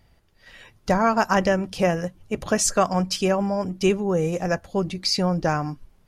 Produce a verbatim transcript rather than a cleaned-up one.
Darra Adam Khel est presque entièrement dévoué à la production d'armes.